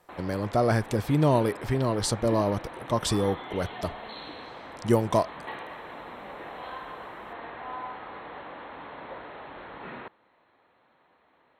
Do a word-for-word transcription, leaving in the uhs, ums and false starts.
Ja meillä on tällä hetkellä finaali, finaalissa pelaavat kaksi joukkuetta, jonka